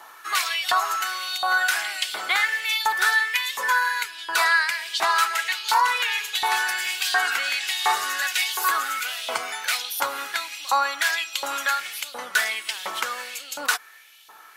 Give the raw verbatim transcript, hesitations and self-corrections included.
mùi đông buồn, đem yêu thương đến ngôi nhà cho một năm mới yên bình. Bởi vì biết là biết xuân về, cầu sung túc mọi nơi cùng đón xuân về và chung.